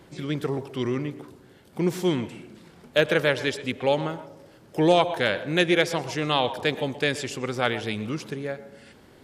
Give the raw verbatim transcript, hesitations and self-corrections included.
e do interlocutor único, que, no fundo, através deste diploma, coloca na Direção Regional, que tem competências sobre as áreas da indústria,